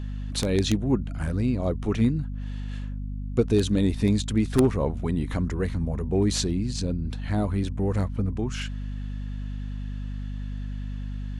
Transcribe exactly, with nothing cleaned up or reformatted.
Say as you would, Ailey, I put in. But there's many things to be thought of when you come to reckon what a boy sees and how he's brought up in the bush.